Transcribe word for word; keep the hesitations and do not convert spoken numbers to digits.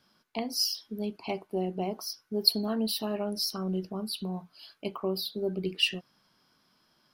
As they packed their bags, the tsunami sirens sounded once more across the bleak shore.